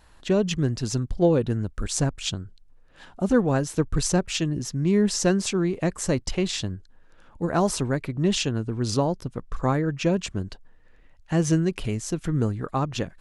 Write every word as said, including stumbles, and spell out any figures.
Judgment is employed in the perception. Otherwise, the perception is mere sensory excitation, or else a recognition of the result of a prior judgment, as in the case of familiar objects.